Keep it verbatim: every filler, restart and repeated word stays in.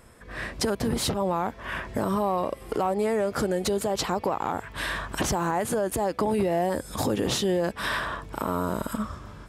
就特别喜欢玩。然后老年人可能就在茶馆，小孩子在公园或者是啊、呃、